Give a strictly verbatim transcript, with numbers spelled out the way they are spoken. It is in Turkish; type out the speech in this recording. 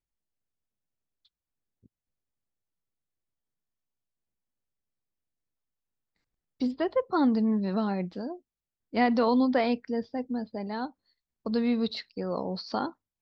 Bizde de pandemi vardı. Yani de onu da eklesek mesela, o da bir buçuk yıl olsa.